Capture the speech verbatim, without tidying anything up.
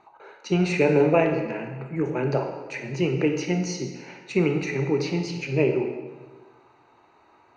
经玄门湾以南，玉环岛全境被迁弃，居民全部迁徙至内陆。